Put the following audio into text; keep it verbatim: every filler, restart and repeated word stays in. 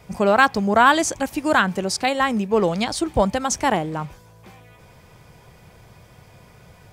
Un colorato murales raffigurante lo skyline di Bologna sul ponte Mascarella.